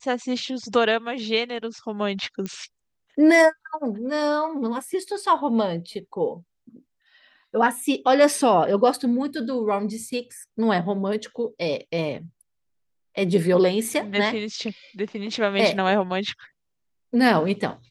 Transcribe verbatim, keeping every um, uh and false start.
você assiste os doramas gêneros românticos. Não, não, não assisto só romântico. Eu assi... Olha só, eu gosto muito do Round Six, não é romântico, é, é, é de violência, né? Definitiv- Definitivamente É, não é romântico. não, então.